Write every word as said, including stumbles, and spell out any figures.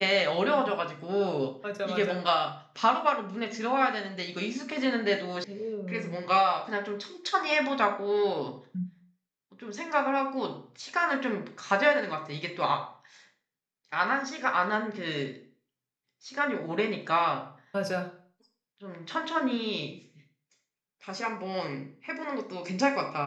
어려워져 가지고 맞아, 이게 맞아. 뭔가 바로바로 눈에 들어와야 되는데 이거 익숙해지는데도 음. 그래서 뭔가 그냥 좀 천천히 해보자고 음. 좀 생각을 하고 시간을 좀 가져야 되는 것 같아. 이게 또 안 한 시간 안 한 그 시간이 오래니까 맞아. 좀 천천히 다시 한번 해보는 것도 괜찮을 것 같아.